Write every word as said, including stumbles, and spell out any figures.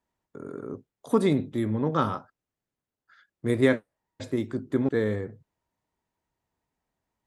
う、個人っていうものがメディア化していくってもので